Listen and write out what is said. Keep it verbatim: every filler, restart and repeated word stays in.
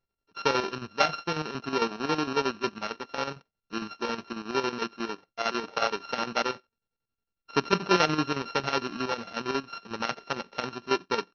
So investing into a really, really good microphone is going to really make your audio quality sound better. So typically I'm using the Sennheiser E one hundred and the microphone that comes with it, but